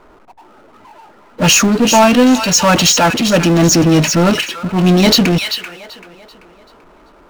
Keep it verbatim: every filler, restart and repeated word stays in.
Das Schulgebäude, das heute stark überdimensioniert wirkt, dominierte durch